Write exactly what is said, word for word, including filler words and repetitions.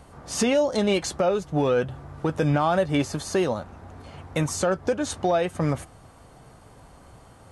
Seal in the exposed wood with the non-adhesive sealant. Insert the display from the